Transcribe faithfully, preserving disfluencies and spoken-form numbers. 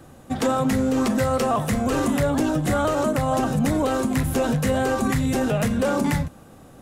قاموا درخ وياه جاره موقفه دابي العلم